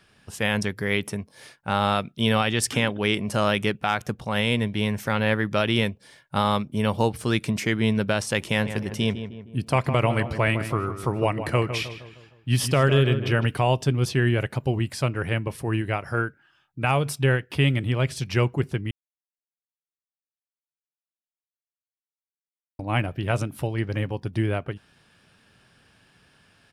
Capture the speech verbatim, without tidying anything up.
The fans are great. And, uh, you know, I just can't wait until I get back to playing and be in front of everybody and, um, you know, hopefully contributing the best I can for the team. You talk about only playing for, for one coach. You started and Jeremy Colleton was here. You had a couple weeks under him before you got hurt. Now it's Derek King, and he likes to joke with the media lineup. He hasn't fully been able to do that, but